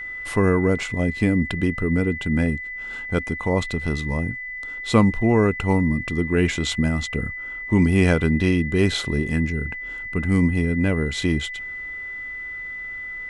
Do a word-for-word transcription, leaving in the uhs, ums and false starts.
for a wretch like him to be permitted to make, at the cost of his life, some poor atonement to the gracious Master, whom he had indeed basely injured, but whom he had never ceased